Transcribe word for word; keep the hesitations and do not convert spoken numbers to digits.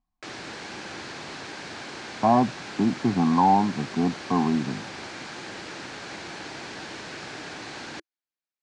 Bad features and norms are good for reading.